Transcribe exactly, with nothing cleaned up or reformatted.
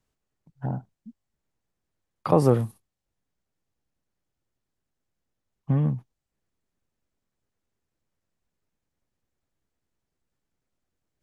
ها. قذر. مم.